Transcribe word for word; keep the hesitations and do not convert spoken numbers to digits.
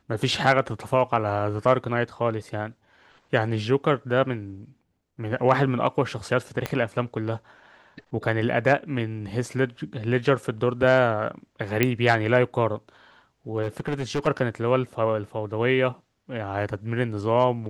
مفيش حاجة تتفوق على ذا دارك نايت خالص يعني. يعني الجوكر ده من من واحد من أقوى الشخصيات في تاريخ الأفلام كلها. وكان الأداء من هيث ليدج- ليدجر في الدور ده غريب يعني لا يقارن. وفكرة الجوكر كانت اللي هو الف- الفوضوية، يعني تدمير النظام